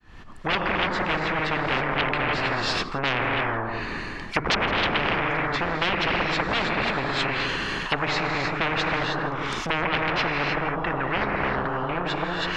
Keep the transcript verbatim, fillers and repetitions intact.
Welcome once again to attending Broadcasters for Now. Your broadcast will be two major incidents this week. Obviously, the first is more actually important in the real world news.